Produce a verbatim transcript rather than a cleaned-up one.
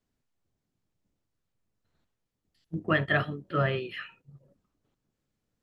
encuentra junto a ella.